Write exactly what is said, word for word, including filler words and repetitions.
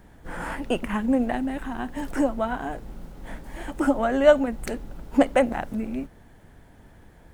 อีกครั้งหนึ่งได้ไหมคะเผื่อว่าเผื่อว่าเรื่องมันจะไม่เป็นแบบนี้